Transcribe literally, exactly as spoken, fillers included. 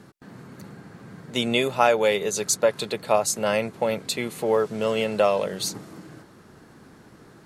The new highway is expected to cost nine point two four million dollars.